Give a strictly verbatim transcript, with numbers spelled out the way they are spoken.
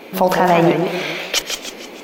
pour travailler.